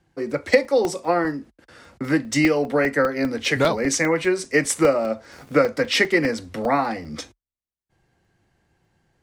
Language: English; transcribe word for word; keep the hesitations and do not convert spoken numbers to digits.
The pickles aren't the deal breaker in the Chick-fil-A no. sandwiches. It's the, the the chicken is brined.